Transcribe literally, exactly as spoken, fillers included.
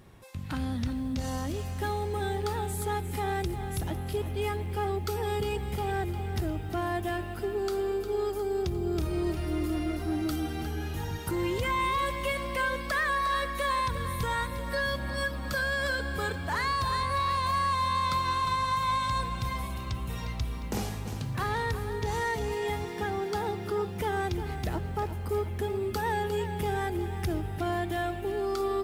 Andai kau merasakan sakit yang kau berikan kepadaku, ku yakin kau takkan sanggup untuk bertahan. Andai yang kau lakukan dapat ku kembalikan kepadamu.